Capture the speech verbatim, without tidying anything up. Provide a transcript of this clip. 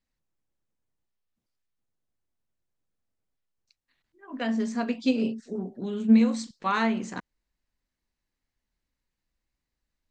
Não, cara, você sabe que o- os meus pais,